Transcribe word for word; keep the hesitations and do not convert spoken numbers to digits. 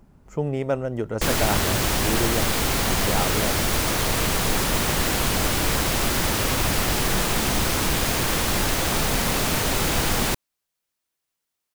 พรุ่งนี้มันวันหยุดราชการรู้หรือยังยาวด้วย